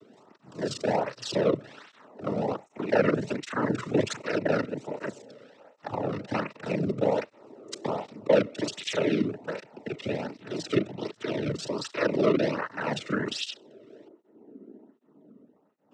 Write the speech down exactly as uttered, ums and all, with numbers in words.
as well. So uh, we had everything turned to make it identified. Um, and the book. Um, but just to show you that it can, it's capable of doing it. So let's download our masters.